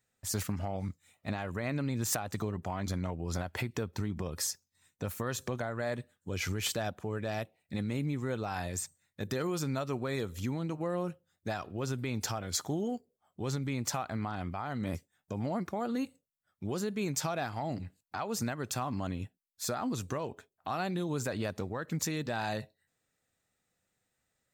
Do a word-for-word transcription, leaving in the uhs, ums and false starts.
from home, and I randomly decided to go to Barnes and Nobles, and I picked up three books. The first book I read was Rich Dad, Poor Dad, and it made me realize that there was another way of viewing the world that wasn't being taught in school, wasn't being taught in my environment, but more importantly, wasn't being taught at home. I was never taught money, so I was broke. All I knew was that you had to work until you died,